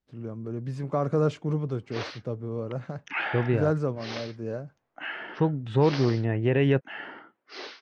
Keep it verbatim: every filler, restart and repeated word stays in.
hatırlıyorum böyle. Bizim arkadaş grubu da çoktu tabii o ara. Tabii ya. Güzel zamanlardı ya. Çok zor bir oyun ya. Yere yat